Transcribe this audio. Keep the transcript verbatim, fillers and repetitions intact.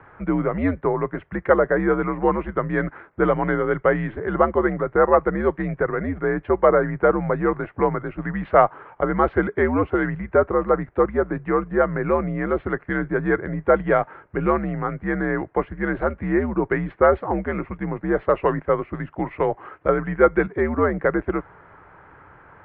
endeudamiento, lo que explica la caída de los bonos y también de la moneda del país. El Banco de Inglaterra ha tenido que intervenir, de hecho, para evitar un mayor desplome de su divisa. Además, el euro se debilita tras la victoria de Giorgia Meloni en las elecciones de ayer en Italia. Meloni mantiene posiciones anti-europeístas, aunque en los últimos días ha suavizado su discurso. La debilidad del euro encarece los